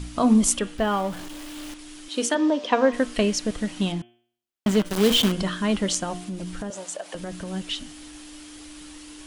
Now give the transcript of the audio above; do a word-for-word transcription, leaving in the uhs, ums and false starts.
Oh, Mister Bell. She suddenly covered her face with her hand, as if wishing to hide herself from the presence of the recollection.